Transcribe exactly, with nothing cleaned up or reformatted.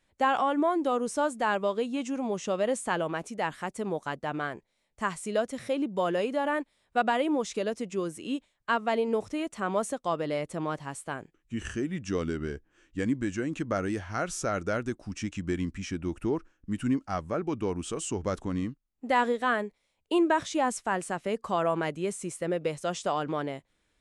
در آلمان داروساز در واقع یه جور مشاور سلامتی در خط مقدمن. تحصیلات خیلی بالایی دارن و برای مشکلات جزئی اولین نقطه تماس قابل اعتماد هستن. که خیلی جالبه. یعنی به جای اینکه برای هر سردرد کوچیکی بریم پیش دکتر، میتونیم اول با داروساز صحبت کنیم؟ دقیقاً. این بخشی از فلسفه کارآمدی سیستم بهداشت آلمانه.